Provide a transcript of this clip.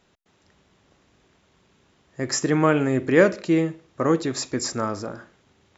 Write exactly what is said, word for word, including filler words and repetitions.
экстремальные прятки против спецназа